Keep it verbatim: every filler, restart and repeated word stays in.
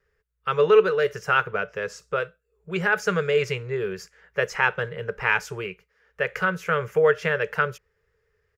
I'm a little bit late to talk about this, but we have some amazing news that's happened in the past week that comes from four chan, that comes